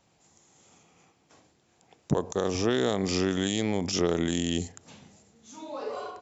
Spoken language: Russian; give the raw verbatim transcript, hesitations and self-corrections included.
покажи анджелину джоли